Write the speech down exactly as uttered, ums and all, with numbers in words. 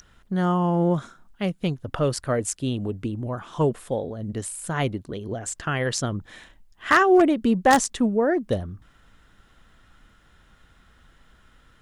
No, I think the postcard scheme would be more hopeful and decidedly less tiresome. How would it be best to word them?